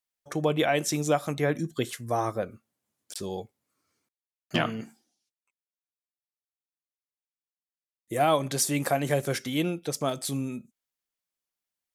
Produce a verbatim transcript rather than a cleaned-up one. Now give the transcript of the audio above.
Oktober die einzigen Sachen, die halt übrig waren. So. Ja. Hm. Ja, und deswegen kann ich halt verstehen, dass man so ein